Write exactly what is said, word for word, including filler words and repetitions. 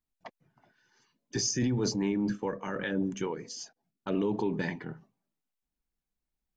The city was named for R. M. Joyce, a local banker.